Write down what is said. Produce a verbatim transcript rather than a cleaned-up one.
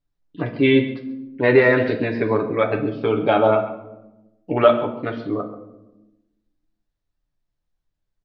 أكيد. هي دي أيام تتنسي برضه، الواحد نفسه يرجع لها، ولا في نفس الوقت.